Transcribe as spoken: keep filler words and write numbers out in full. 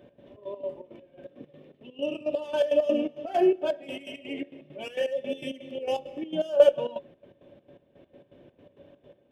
Ormai non sente di